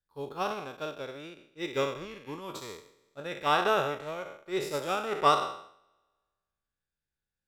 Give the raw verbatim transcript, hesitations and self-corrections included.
ખોખાની નકલ કરવી એ ગંભીર ગુનો છે અને કાયદા હેઠળ તે સજાને પાત્ર